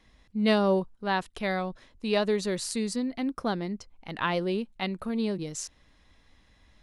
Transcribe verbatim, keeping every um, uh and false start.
"No," laughed Carol. "The others are Susan and Clement and Eily and Cornelius."